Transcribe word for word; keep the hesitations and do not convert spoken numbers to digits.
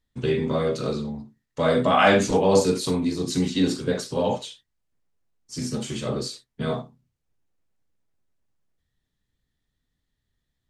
im Regenwald. Also bei, bei allen Voraussetzungen, die so ziemlich jedes Gewächs braucht, sie ist natürlich alles. Ja.